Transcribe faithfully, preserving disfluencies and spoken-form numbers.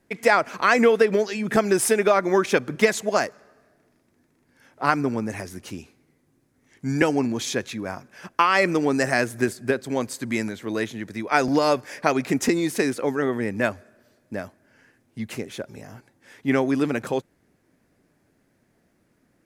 kicked out. I know they won't let you come to the synagogue and worship, but guess what? I'm the one that has the key. No one will shut you out. I am the one that has this, that wants to be in this relationship with you. I love how we continue to say this over and over again. No, no, you can't shut me out. You know, we live in a culture